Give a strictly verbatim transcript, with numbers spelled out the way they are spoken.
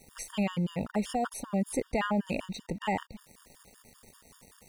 I saw someone sit down on the edge of the bed.